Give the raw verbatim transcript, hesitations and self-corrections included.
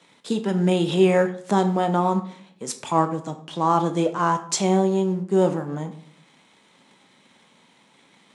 Keeping me here, Thun went on, is part of the plot of the Italian government.